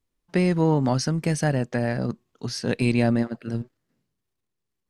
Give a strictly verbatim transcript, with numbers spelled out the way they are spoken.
पे वो मौसम कैसा रहता है उ- उस एरिया में मतलब?